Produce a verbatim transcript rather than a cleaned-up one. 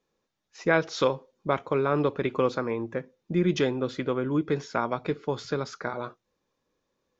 Si alzò, barcollando pericolosamente, dirigendosi dove lui pensava che fosse la scala.